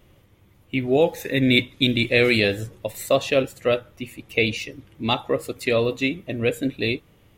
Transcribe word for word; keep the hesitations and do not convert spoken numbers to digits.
He works in the, in the areas of social stratification, macro-sociology, and recently,